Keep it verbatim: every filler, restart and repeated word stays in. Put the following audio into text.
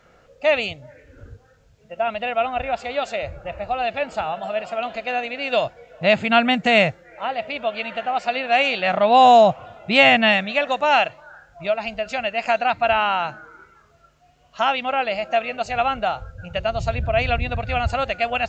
Kevin. Intentaba meter el balón arriba hacia Jose. Despejó la defensa. Vamos a ver ese balón que queda dividido. Eh, finalmente Alex Pipo, quien intentaba salir de ahí. Le robó bien eh, Miguel Gopar. Vio las intenciones. Deja atrás para Javi Morales. Está abriendo hacia la banda. Intentando salir por ahí la Unión Deportiva Lanzarote. Qué buena